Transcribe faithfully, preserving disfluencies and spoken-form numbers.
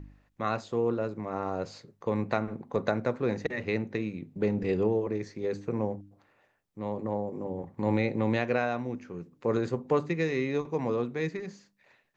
más olas, más con tan, con tanta afluencia de gente y vendedores y esto no, no, no, no, no me, no me agrada mucho. Por eso Posti que he ido como dos veces